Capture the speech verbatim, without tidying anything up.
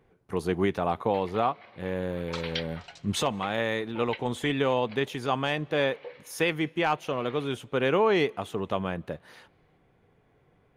proseguita la cosa. E, insomma, è, lo, lo consiglio decisamente. Se vi piacciono le cose di supereroi, assolutamente.